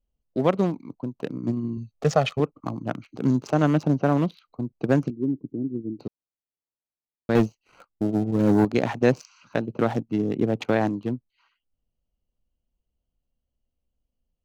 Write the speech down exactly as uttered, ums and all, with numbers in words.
وبرضه م كنت من تسع شهور أو لأ مش من سَنة مثلًا سَنة ونُص كنت بانزل gym كنت بانزل بانتظام و وجه أحداث خلّت الواحد ي يبعد شوية عن الgym.